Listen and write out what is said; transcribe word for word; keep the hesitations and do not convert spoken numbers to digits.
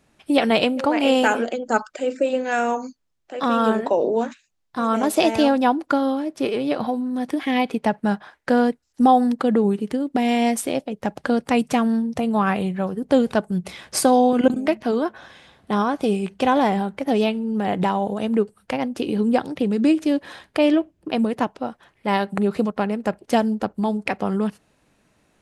Dạo này em Nhưng có mà em nghe tập là em tập thay phiên không? Thay phiên ờ, dụng cụ á hay ờ, nó là sẽ theo sao? nhóm cơ á chị. Ví dụ hôm thứ hai thì tập mà cơ mông cơ đùi, thì thứ ba sẽ phải tập cơ tay trong tay ngoài, rồi thứ tư tập xô lưng các Ừ. thứ á. Đó thì cái đó là cái thời gian mà đầu em được các anh chị hướng dẫn thì mới biết, chứ cái lúc em mới tập á, là nhiều khi một tuần em tập chân tập mông cả tuần luôn.